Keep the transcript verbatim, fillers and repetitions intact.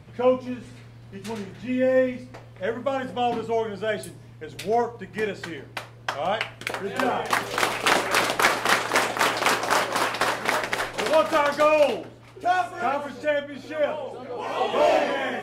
coaches, between the G As, everybody's involved in this organization has worked to get us here. All right? Good job. So what's our goals? Conference, Conference championship. Goal game.